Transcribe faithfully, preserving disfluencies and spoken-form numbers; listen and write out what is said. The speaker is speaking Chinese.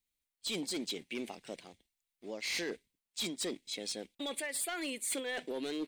靳正简兵法课堂，我是靳正先生。那么在上一次呢，我们